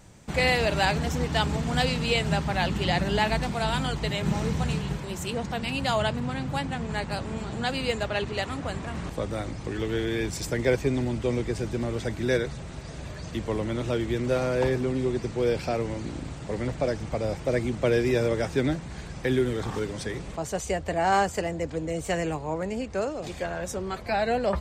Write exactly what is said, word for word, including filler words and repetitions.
Que de verdad necesitamos una vivienda para alquilar. Larga temporada no lo tenemos disponible. Mis hijos también, y ahora mismo no encuentran una, una vivienda para alquilar, no encuentran. Fatal, porque lo que se está encareciendo un montón lo que es el tema de los alquileres, y por lo menos la vivienda es lo único que te puede dejar, por lo menos para, para estar aquí un par de días de vacaciones, es lo único que se puede conseguir. Pasa hacia atrás, hacia la independencia de los jóvenes y todo. Y cada vez son más caros los